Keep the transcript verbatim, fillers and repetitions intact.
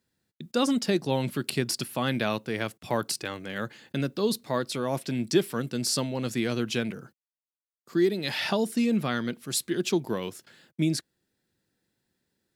It doesn't take long for kids to find out they have parts down there, and that those parts are often different than someone of the other gender. Creating a healthy environment for spiritual growth means